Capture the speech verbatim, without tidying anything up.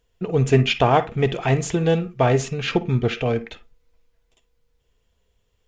und sind stark mit einzelnen weißen Schuppen bestäubt.